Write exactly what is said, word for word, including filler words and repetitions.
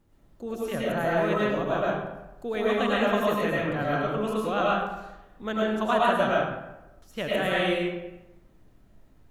กูเสียใจเว้ยแต่ว่าแบบกูเองก็เคยทำให้เขาเสียใจเหมือนกันแล้วก็รู้สึกว่ามันเขาอาจจะแบบเสียใจ